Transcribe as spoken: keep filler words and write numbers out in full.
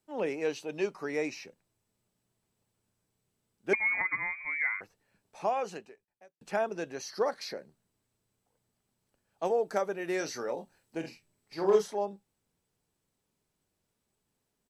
only is the new creation. The earth posited at the time of the destruction of Old Covenant Israel, the Jerusalem